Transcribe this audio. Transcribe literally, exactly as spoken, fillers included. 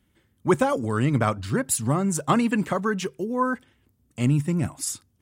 without worrying about drips, runs, uneven coverage, or anything else.